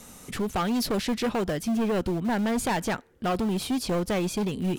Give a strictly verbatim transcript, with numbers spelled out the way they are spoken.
除防疫措施之后的经济热度慢慢下降，劳动力需求在一些领域